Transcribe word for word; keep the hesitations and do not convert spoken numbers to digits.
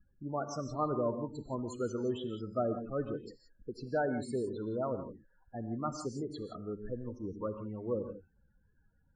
You might some time ago have looked upon this resolution as a vague project, but today you see it as a reality, and you must submit to it under the penalty of breaking your word.